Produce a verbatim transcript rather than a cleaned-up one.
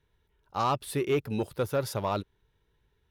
آپ سے ایک مختصر سوال